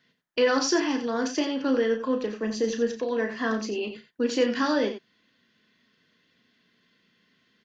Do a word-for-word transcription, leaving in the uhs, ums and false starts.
It also had long-standing political differences with Boulder County, which impelled it